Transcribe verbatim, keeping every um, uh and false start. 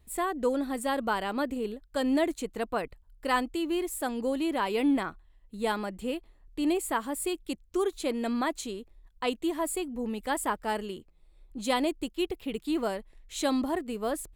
चा दोन हजार बारा मधील कन्नड चित्रपट क्रांतीवीर संगोली रायण्णा यामध्ये तिने साहसी कित्तूर चेन्नम्माची ऐतिहासिक भूमिका साकारली, ज्याने तिकीट खिडकीवर शंभर दिवस